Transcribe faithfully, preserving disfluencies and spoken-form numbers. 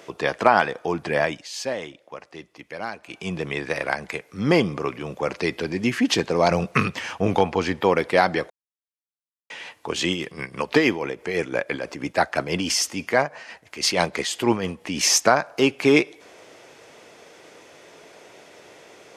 teatrale, oltre ai sei quartetti per archi. Hindemith era anche membro di un quartetto, ed è difficile trovare un, un compositore che abbia così notevole per l'attività cameristica, che sia anche strumentista e che